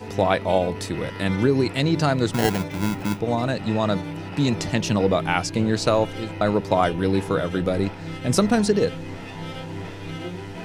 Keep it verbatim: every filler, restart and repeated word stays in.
apply all to it. And really, anytime there's more than three people on it, you want to be intentional about asking yourself, is my reply really for everybody? And sometimes it is.